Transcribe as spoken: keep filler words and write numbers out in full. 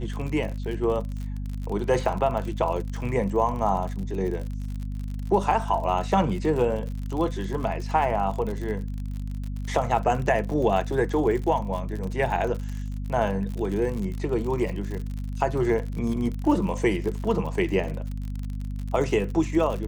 充电，所以说我就在想办法去找充电桩啊什么之类的。不过还好啦，像你这个如果只是买菜啊，或者是上下班代步啊，就在周围逛逛这种接孩子，那我觉得你这个优点就是它就是你你不怎么费不怎么费电的，而且不需要就